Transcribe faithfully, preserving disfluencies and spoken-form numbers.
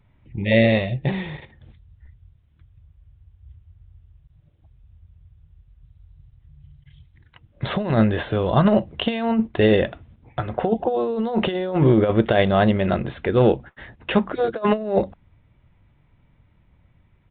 ねえ。そうなんですよ。あの、軽音って、あの、高校の軽音部が舞台のアニメなんですけど、曲がも